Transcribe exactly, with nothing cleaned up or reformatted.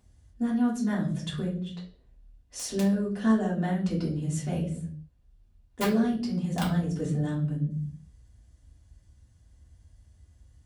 Lanyard's mouth twitched. Slow colour mounted in his face. The light in his eyes was lambent.